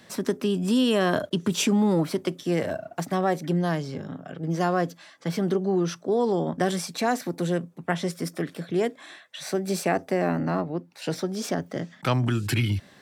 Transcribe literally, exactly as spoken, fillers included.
Вот эта идея и почему все-таки основать гимназию, организовать совсем другую школу, даже сейчас, вот уже по прошествии стольких лет, шестьсот десятая, она вот шестьсот десятая. Там были три.